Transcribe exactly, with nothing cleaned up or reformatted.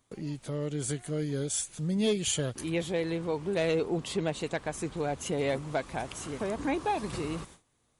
I to ryzyko jest mniejsze. Jeżeli w ogóle utrzyma się taka sytuacja jak wakacje, to jak najbardziej.